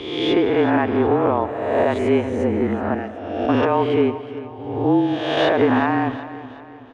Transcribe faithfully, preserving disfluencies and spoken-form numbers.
شعري أورا در ذهن زندگی کند. آنجا که او به من